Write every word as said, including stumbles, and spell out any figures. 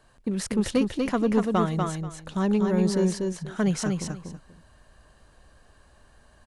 It was completely covered with vines, climbing roses and honeysuckle.